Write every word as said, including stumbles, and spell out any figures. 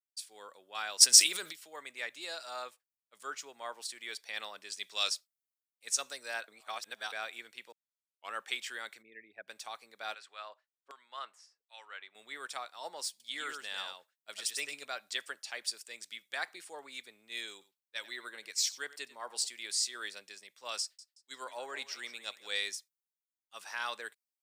for a while, since even before, I mean, the idea of a virtual Marvel Studios panel on Disney Plus, it's something that we talked about, even people on our Patreon community have been talking about as well for months already. When we were talking, almost years, years now, of just, just thinking, thinking about different types of things, be, back before we even knew that we were going to get scripted Marvel Studios series on Disney Plus, we were already dreaming up ways of how there